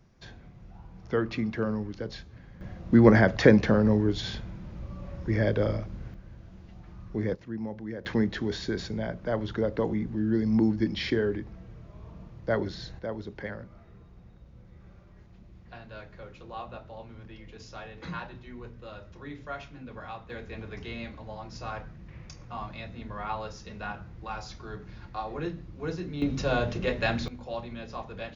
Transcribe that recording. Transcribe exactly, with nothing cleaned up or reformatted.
thirteen turnovers. That's we want to have ten turnovers. We had uh, we had three more, but we had twenty-two assists, and that that was good. I thought we, we really moved it and shared it. That was that was apparent. And uh, Coach, a lot of that ball movement that you just cited had to do with the three freshmen that were out there at the end of the game alongside um, Anthony Morales in that last group. Uh, what did what does it mean to to get them some quality minutes off the bench?